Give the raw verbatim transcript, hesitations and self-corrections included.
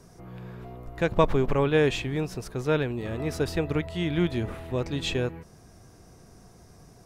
Как папа и управляющий Винсент сказали мне, они совсем другие люди, в отличие от